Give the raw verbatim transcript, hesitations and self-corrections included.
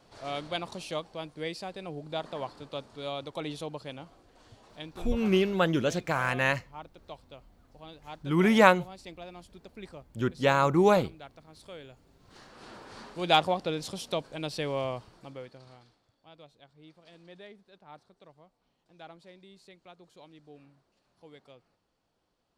Uh, ik ben nog geschokt, want wij zaten in een hoek daar te wachten tot uh, de college zou beginnen. พรุ่งนี้มันหยุดราชการนะรู้หรือยังหยุดยาวด้วย We daar gewacht dat het is gestopt en dan zijn we naar buiten gegaan. Maar het was echt hevig. In het midden heeft het hard getroffen. En daarom zijn die zinkplaten ook zo om die boom gewikkeld.